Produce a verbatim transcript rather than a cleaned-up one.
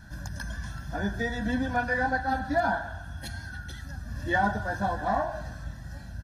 अरे तेरी बीवी मनरेगा में काम किया है, किया तो पैसा उठाओ।